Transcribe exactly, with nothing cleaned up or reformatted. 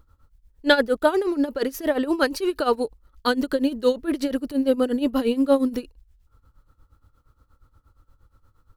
నా దుకాణం ఉన్న పరిసరాలు మంచివి కావు, అందుకని దోపిడీ జరుగుతుందేమోనని భయంగా ఉంది.